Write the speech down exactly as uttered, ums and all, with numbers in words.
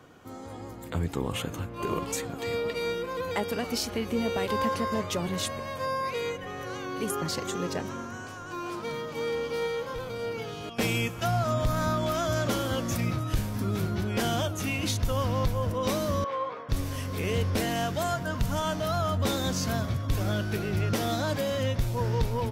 আমি তোমার সাথে থাকতে পারছি না। এত রাতে শীতের দিনে বাইরে থাকলে আপনার জ্বর আসবে। প্লিজ বাসায় চলে যান। তুই আছিস তো এ কেমন ভালোবাসা কাটে না রে।